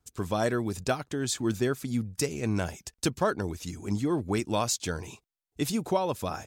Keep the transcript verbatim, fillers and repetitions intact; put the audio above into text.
provider with doctors who are there for you day and night to partner with you in your weight loss journey. If you qualify,